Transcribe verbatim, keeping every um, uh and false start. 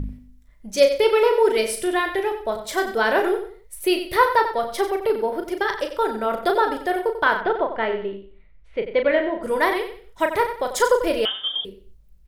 ଯେତେବେଳେ ମୁଁ ରେଷ୍ଟୁରାଣ୍ଟର ପଛ ଦ୍ୱାରରୁ ସିଧା ତା' ପଛପଟେ ବହୁଥିବା ଏକ ନର୍ଦ୍ଦମା ଭିତରକୁ ପାଦ ପକାଇଲି, ସେତେବେଳେ ମୁଁ ଘୃଣାରେ ହଠାତ୍ ପଛକୁ ଫେରିଆସିଲି।